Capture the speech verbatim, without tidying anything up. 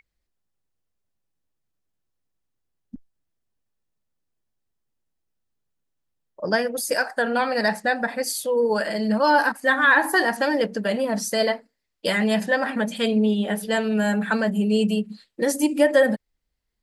والله بصي، اكتر نوع من الافلام بحسه اللي هو افلام، عارفه الافلام اللي بتبقى ليها رساله. يعني افلام احمد حلمي، افلام محمد هنيدي، الناس دي بجد انا